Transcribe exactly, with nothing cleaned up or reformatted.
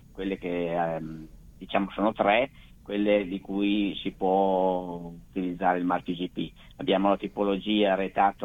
quelle che ehm, diciamo sono tre, quelle di cui si può utilizzare il MultiGP. Abbiamo la tipologia retato